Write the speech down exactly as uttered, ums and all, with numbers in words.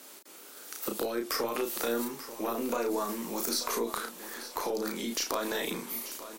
The boy prodded them one by one with his crook, calling each by name.